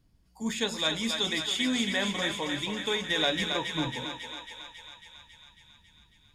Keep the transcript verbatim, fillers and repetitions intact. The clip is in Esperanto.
Kuŝas la listo de ĉiuj membroj fondintoj de la Libroklubo.